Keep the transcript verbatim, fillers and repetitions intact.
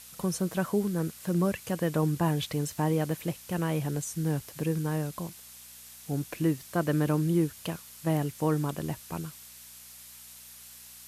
Koncentrationen förmörkade de bärnstensfärgade fläckarna i hennes nötbruna ögon. Hon plutade med de mjuka, välformade läpparna.